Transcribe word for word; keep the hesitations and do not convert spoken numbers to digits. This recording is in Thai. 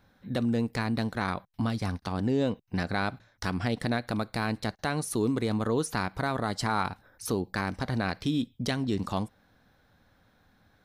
ดำเนินการดังกล่าวมาอย่างต่อเนื่องนะครับทำให้คณะกรรมการจัดตั้งศูนย์เรียนรู้ศาสตร์พระราชาสู่การพัฒนาที่ยั่งยืนของ